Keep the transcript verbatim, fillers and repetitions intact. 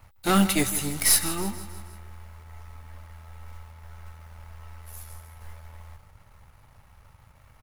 Don't you think so?